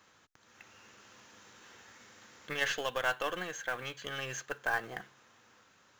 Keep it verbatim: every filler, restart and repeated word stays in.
Межлабораторные сравнительные испытания